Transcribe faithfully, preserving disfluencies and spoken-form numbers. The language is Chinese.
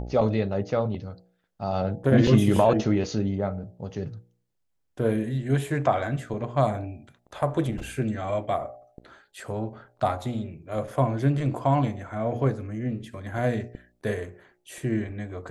教练来教你的啊、呃，对，比起羽毛尤其是球也是一样的，我觉得。对，尤其是打篮球的话，它不仅是你要把球打进呃放扔进筐里，你还要会怎么运球，你还得去那个